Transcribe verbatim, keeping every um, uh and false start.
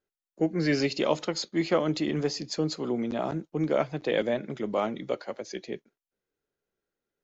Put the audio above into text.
Gucken Sie sich die Auftragsbücher und die Investitionsvolumina an, ungeachtet der erwähnten globalen Überkapazitäten.